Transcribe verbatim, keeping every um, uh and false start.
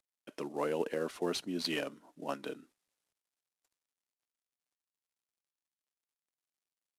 at the Royal Air Force Museum, London.